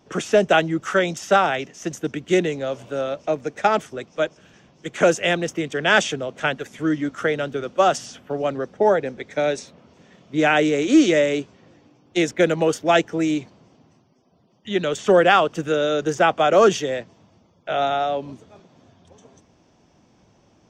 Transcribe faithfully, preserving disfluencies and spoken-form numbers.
percent on Ukraine's side since the beginning of the of the conflict, but because Amnesty International kind of threw Ukraine under the bus for one report, and because the I A E A is going to most likely, you know, sort out the the Zaporozhye um,